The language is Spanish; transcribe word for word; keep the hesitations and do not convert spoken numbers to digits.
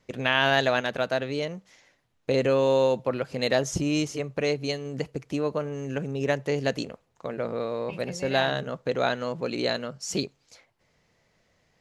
decir nada, lo van a tratar bien, pero por lo general sí, siempre es bien despectivo con los inmigrantes latinos, con los En general. venezolanos, peruanos, bolivianos, sí.